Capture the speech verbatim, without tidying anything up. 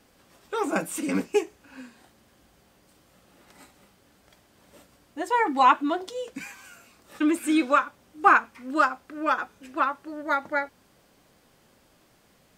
That was not Sammy. That's our wop monkey? Let me see you wop, wop, wop, wop, wop, wop, wop.